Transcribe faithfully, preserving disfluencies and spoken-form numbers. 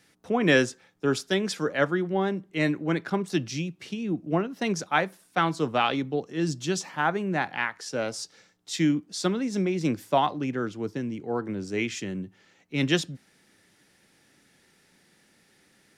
point is, there's things for everyone. And when it comes to G P, one of the things I've found so valuable is just having that access to some of these amazing thought leaders within the organization and just